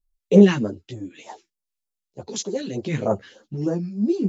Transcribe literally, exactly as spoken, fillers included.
elämäntyyliä. Ja koska jälleen kerran mulla ei